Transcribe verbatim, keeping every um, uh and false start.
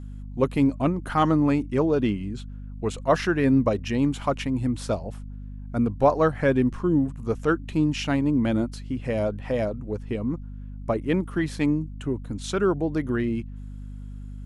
looking uncommonly ill at ease, was ushered in by James Hutching himself, and the butler had improved the thirteen shining minutes he had had with him by increasing to a considerable degree